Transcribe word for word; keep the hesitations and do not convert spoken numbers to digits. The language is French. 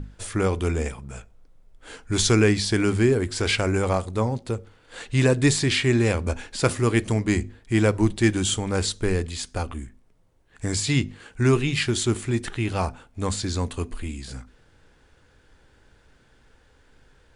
fleur de l'herbe. Le soleil s'est levé avec sa chaleur ardente, il a desséché l'herbe, sa fleur est tombée, et la beauté de son aspect a disparu. Ainsi, le riche se flétrira dans ses entreprises.